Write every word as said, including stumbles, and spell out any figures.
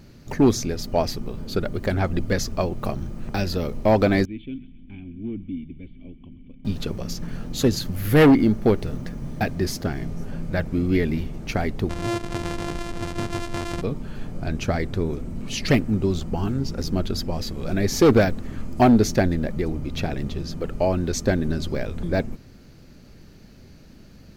closely as possible so that we can have the best outcome as an organization and would be the best outcome for each of us. So it's very important at this time that we really try to and try to strengthen those bonds as much as possible. And I say that understanding that there will be challenges, but understanding as well that